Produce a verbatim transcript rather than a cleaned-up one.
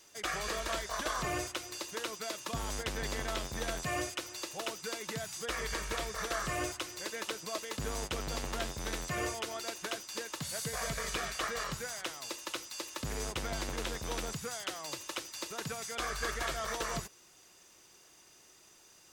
For the light down, feel that vibe and take it up, yes. All day, yes, making it closer. And this is what we do with the president. You don't wanna test it, everybody just sit down. Feel that music on the sound. The juggler, they gotta hold up.